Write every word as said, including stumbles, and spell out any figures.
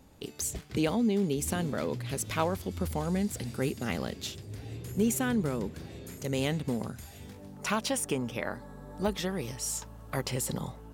The all-new Nissan Rogue has powerful performance and great mileage. Nissan Rogue. Demand more. Tatcha Skincare. Luxurious. Artisanal.